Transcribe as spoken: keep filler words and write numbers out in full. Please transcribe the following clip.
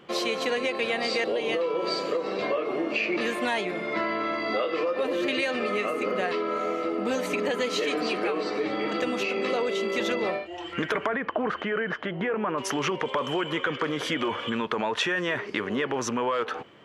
Человека я, наверное, не знаю. Он жалел меня всегда. Был всегда защитником, потому что было очень тяжело. Митрополит Курский и Рыльский Герман отслужил по подводникам панихиду. Минута молчания, и в небо взмывают